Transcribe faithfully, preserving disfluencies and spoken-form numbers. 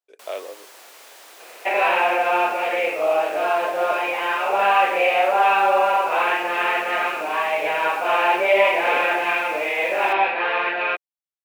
I love it.